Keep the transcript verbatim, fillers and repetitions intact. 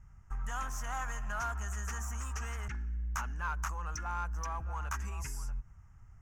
Don't share it, no, cause it's a secret. I'm not gonna lie, girl, I want a piece.